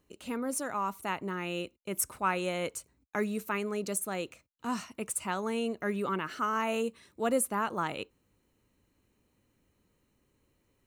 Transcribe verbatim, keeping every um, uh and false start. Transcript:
cameras are off that night. It's quiet. Are you finally just like, uh, exhaling? Are you on a high? What is that like?